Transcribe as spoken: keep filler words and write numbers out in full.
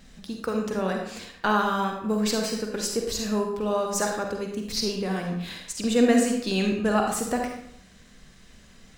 kontroly a bohužel se to prostě přehouplo v záchvatovitý přejídání. S tím, že mezi tím byla asi tak